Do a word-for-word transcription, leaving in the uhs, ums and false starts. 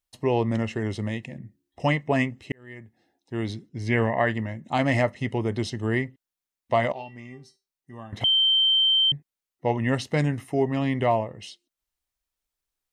hospital administrators are making. Point blank, period. There's zero argument. I may have people that disagree. By all means, you are entitled. But when you're spending four million dollars